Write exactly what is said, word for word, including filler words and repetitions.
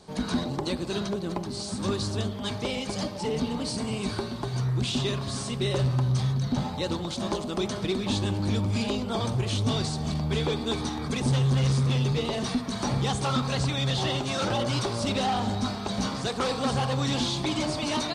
Некоторым людям свойственно петь отдельным из них в ущерб себе. Я думал, что нужно быть привычным к любви, но пришлось привыкнуть к прицельной стрельбе. Я стану красивой мишенью ради тебя. Закрой глаза, ты будешь видеть меня.